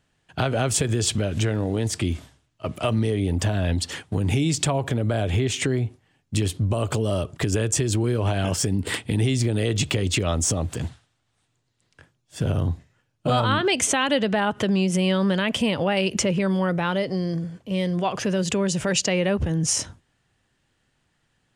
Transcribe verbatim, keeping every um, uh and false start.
I've, I've said this about General Winsky a, a million times. When he's talking about history, just buckle up, because that's his wheelhouse, and, and he's going to educate you on something. So, well, um, I'm excited about the museum, and I can't wait to hear more about it and, and walk through those doors the first day it opens.